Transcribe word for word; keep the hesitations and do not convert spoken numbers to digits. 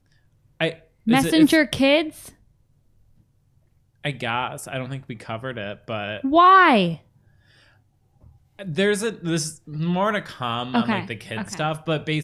I Messenger it, Kids? I guess. I don't think we covered it, but... Why? There's a... There's more to come okay. on like the kid okay. stuff, but basically...